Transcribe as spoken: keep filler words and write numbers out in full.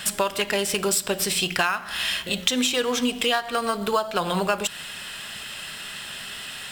sport, jaka jest jego specyfika i czym się różni triatlon od duatlonu? Mogłabyś